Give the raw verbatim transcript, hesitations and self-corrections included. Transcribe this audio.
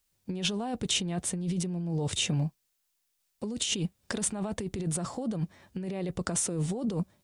не желая подчиняться невидимому ловчему. Лучи, красноватые перед заходом, ныряли по косой в воду